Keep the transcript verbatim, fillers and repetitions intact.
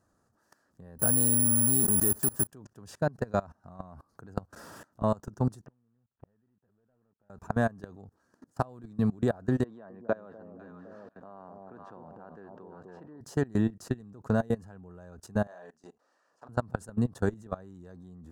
예, 따님이 이제 쭉쭉쭉 좀 시간대가 어, 그래서 어, 두통치통 밤에 안 자고 사오육님 우리 아들 얘기 아닐까요 하셨는데 아 그렇죠. 다들 또 칠일칠일칠님도 그 나이엔 잘 몰라요. 지나야 알지. 삼삼팔삼님 저희 집 아이 이야기인 줄